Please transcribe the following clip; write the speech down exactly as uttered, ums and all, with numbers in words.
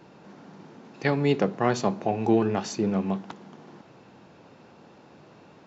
Tell Me The Price of Punggol Nasi Lemak